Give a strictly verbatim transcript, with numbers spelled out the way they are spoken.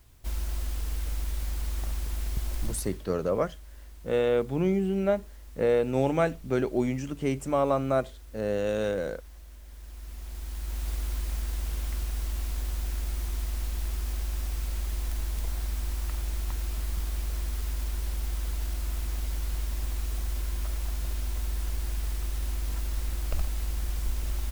Bu sektörde var. Ee, bunun yüzünden e, normal böyle oyunculuk eğitimi alanlar, e,